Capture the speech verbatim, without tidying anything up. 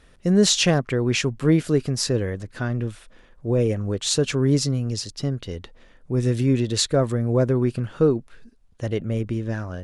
In this chapter, we shall briefly consider the kind of way in which such reasoning is attempted, with a view to discovering whether we can hope that it may be valid.